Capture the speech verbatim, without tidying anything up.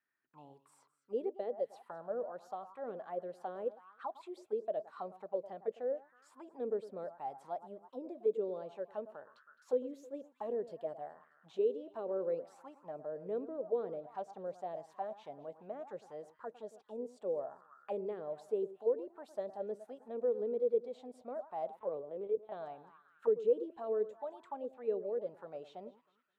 Need a bed that's firmer or softer on either side? Helps you sleep at a comfortable temperature? Sleep Number smart beds let you individualize your comfort, so you sleep better together. J D Power ranks Sleep Number number one in customer satisfaction with mattresses purchased in-store. And now save forty percent on the Sleep Number limited edition smart bed for a limited time. For J D Power twenty twenty-three award information,